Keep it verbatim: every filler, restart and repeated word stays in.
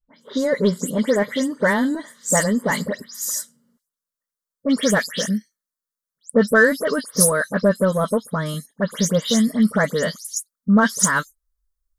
Here is the introduction from Seven Signposts. Introduction. The bird that would soar above the level plane of tradition and prejudice must have